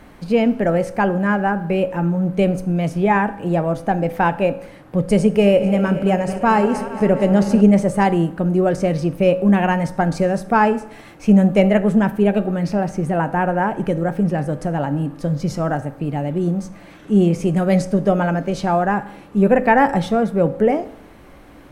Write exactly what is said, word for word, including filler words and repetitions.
gent, però ve escalonada, ve amb un temps més llarg i llavors també fa que potser sí que anem ampliant espais, però que no sigui necessari, com diu el Sergi, fer una gran expansió d'espais, sinó entendre que és una fira que comença a les sis de la tarda i que dura fins a les dotze de la nit. Són sis hores de fira de vins i si no vens tothom a la mateixa hora... I jo crec que ara això es veu ple